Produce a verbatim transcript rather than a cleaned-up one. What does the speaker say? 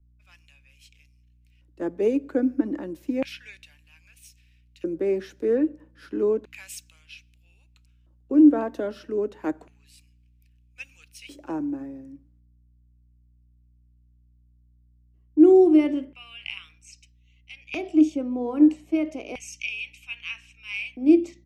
Wanderweg in. Dabei kommt man an vier Schlötern langes, zum Beispiel Schlot Kaspersbrook und Waterschlot Hackhusen. Man muss sich anmelden. Nu werdet Paul ernst. En etliche Mond fährt der S ein von af Mai nicht